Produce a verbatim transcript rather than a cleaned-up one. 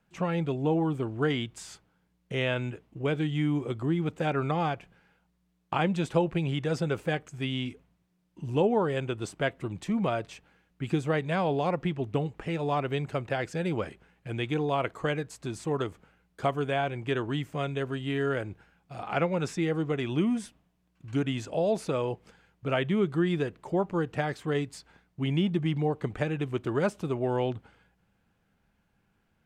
trying to lower the rates, and whether you agree with that or not, I'm just hoping he doesn't affect the lower end of the spectrum too much, because right now a lot of people don't pay a lot of income tax anyway, and they get a lot of credits to sort of cover that and get a refund every year. And uh, I don't want to see everybody lose goodies also, but I do agree that corporate tax rates, we need to be more competitive with the rest of the world.